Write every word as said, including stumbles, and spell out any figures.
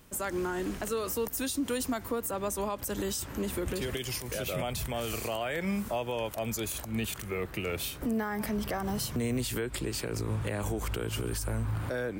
sagen nein. Also so zwischendurch mal kurz, aber so hauptsächlich nicht wirklich. Theoretisch rutsche ich manchmal rein, aber an sich nicht wirklich. Nein, kann ich gar nicht. Nee, nicht wirklich. Also eher Hochdeutsch, würde ich sagen. Äh,